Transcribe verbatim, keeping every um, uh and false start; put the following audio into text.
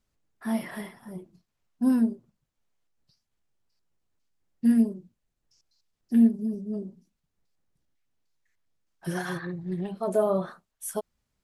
はいはいはい。うん、うん、うん、うん、うん。うわー、なるほど。